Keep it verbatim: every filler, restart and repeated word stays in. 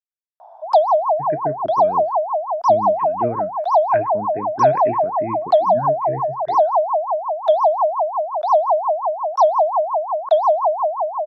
Estoy preocupados, y muchos lloran al contemplar el fatídico final que les espera.